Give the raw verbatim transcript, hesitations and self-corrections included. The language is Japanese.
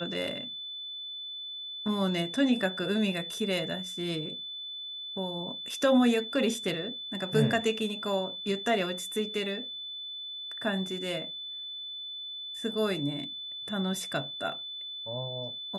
ので、もうね、とにかく海が綺麗だし、こう、人もゆっくりしてる。なんか文化うん。的にこう、ゆったり落ち着いてる感じで、すごいね、楽しかった。ああ。